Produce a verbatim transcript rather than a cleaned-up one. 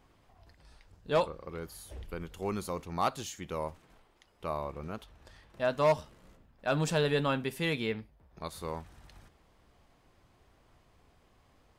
Jo. Oder, oder jetzt, deine Drohne ist automatisch wieder da, oder nicht? Ja, doch. Ja, muss halt wieder einen neuen Befehl geben. Ach so.